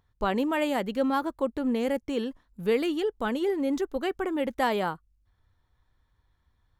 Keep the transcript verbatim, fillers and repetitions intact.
பனிமழை அதிகமாக கொட்டும் நேரத்தில் வெளியில் பனியில் நின்று புகைப்படம் எடுத்தாயா?